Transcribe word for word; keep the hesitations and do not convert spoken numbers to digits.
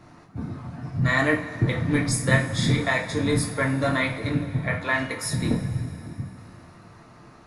Nanette admits that she actually spent the night in Atlantic City.